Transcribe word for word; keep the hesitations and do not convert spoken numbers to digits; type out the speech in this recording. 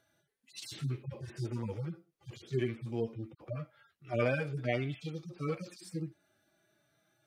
ścisłym popis sezonowym, chociaż nie wiem, co było tym topem, ale wydaje mi się, że to cały czas jest